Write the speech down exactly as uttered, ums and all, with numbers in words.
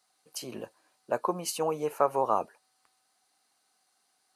La commission y est favorable.